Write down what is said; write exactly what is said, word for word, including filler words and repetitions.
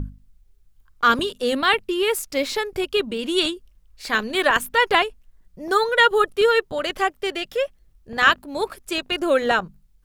আমি MRTS station থেকে বেরিয়েই সামনের রাস্তাটায় নোংরা ভর্তি হয়ে পড়ে থাকতে দেখে নাক মুখ চেপে ধরলাম।